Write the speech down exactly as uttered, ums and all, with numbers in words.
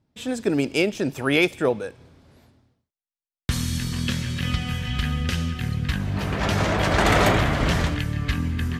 Is going to be an inch and three eighths drill bit.